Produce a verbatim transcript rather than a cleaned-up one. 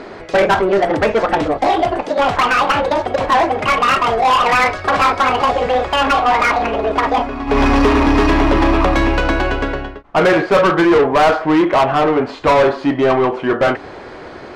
We're about to use as an abrasive or cutting tool. The temperature is quite high and begins to decompose and become gas and yeah, at around one thousand four hundred seventy degrees Fahrenheit or about eight hundred degrees Celsius. I made a separate video last week on how to install a C B M wheel to your bench.